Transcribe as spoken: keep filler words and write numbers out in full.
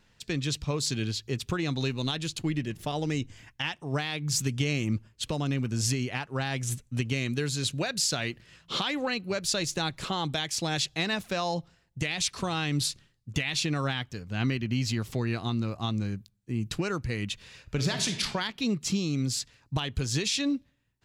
Spin just posted it. It's, it's pretty unbelievable. And I just tweeted it. Follow me at Rags the Game. Spell my name with a Z, at Rags the Game. There's this website, high rank websites dot com backslash N F L dash crimes dash interactive. I made it easier for you on the on the, the Twitter page. But it's actually tracking teams by position,